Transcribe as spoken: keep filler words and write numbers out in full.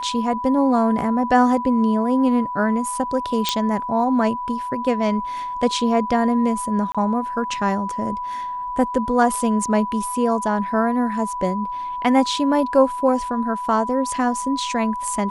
she had been alone, Amabel had been kneeling in an earnest supplication that all might be forgiven that she had done amiss in the home of her childhood, that the blessings might be sealed on her and her husband, and that she might go forth from her father's house in strength sent